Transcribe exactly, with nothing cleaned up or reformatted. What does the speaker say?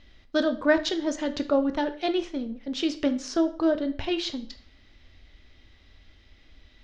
Little Gretchen has had to go without anything, and she's been so good and patient."